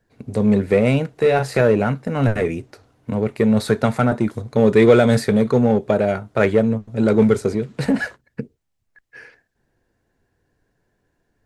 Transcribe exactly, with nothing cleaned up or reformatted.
dos mil veinte hacia adelante no la he visto. No, porque no soy tan fanático. Como te digo, la mencioné como para, para guiarnos en la conversación.